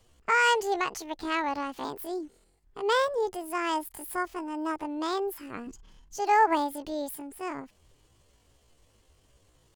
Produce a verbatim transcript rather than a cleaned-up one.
I'm too much of a coward, I fancy. A man who desires to soften another man's heart should always abuse himself.